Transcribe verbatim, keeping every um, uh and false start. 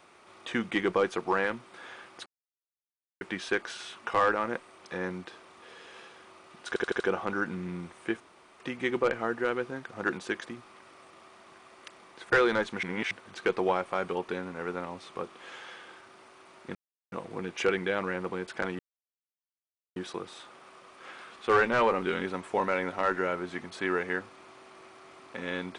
two gigabytes of RAM. It's got a fifty-six card on it, and it's got, it's got a one hundred fifty gigabyte hard drive, I think, one hundred sixty. It's a fairly nice machine. It's got the Wi-Fi built in and everything else, but you know, when it's shutting down randomly, it's kind of useless. So right now what I'm doing is I'm formatting the hard drive, as you can see right here, and